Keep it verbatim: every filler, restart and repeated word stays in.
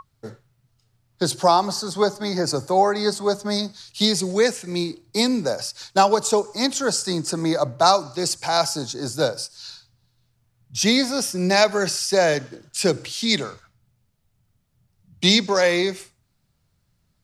His promise is with me. His authority is with me. He's with me in this. Now, what's so interesting to me about this passage is this. Jesus never said to Peter, be brave,